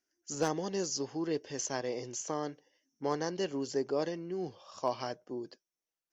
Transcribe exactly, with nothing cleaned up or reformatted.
زمان ظهور پسر انسان مانند روزگار نوح خواهد بود.